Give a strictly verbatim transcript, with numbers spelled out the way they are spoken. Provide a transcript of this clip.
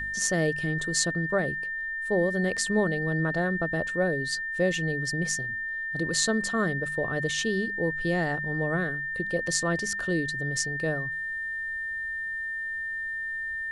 Say came to a sudden break, for the next morning when Madame Babette rose, Virginie was missing, and it was some time before either she or Pierre or Morin could get the slightest clue to the missing girl.